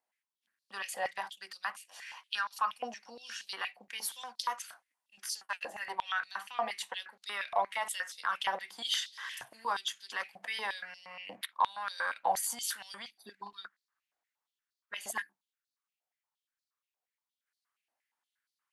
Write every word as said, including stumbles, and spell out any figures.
de la salade verte ou des tomates. Et en fin de compte, du coup, je vais la couper soit en quatre, ça dépend de ma, ma faim, mais tu peux la couper en quatre, ça te fait un quart de quiche, ou euh, tu peux te la couper euh, en, euh, en six ou en huit. Selon, euh... ouais, c'est ça.